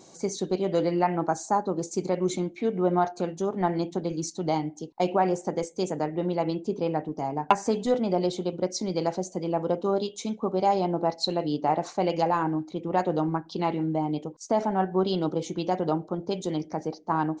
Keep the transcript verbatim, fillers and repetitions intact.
stesso periodo dell'anno passato, che si traduce in più due morti al giorno al netto degli studenti, ai quali è stata estesa dal duemilaventitré la tutela. A sei giorni dalle celebrazioni della festa dei lavoratori, cinque operai hanno perso la vita: Raffaele Galano, triturato da un macchinario in Veneto; Stefano Alborino, precipitato da un ponteggio nel Casertano;